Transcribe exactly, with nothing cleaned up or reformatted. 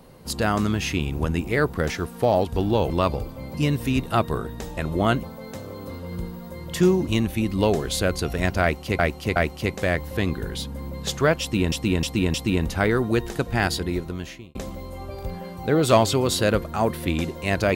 down the machine when the air pressure falls below level. In-feed upper and one, two in-feed lower sets of anti-kick kick, kickback fingers stretch the inch the inch the inch the entire width capacity of the machine. There is also a set of outfeed anti